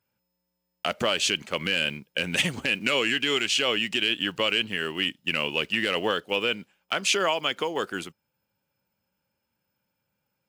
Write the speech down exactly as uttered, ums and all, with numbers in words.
I probably shouldn't come in. And they went, no, you're doing a show. You get it, your butt in here. We, you know, like you got to work. Well, then I'm sure all my coworkers